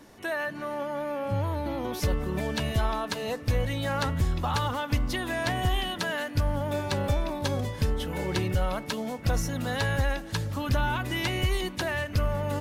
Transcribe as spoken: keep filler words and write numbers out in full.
तेनू सकून आवे तेरिया बाहां विच वे मैनू छोड़ी ना तू कसम खुदा दी।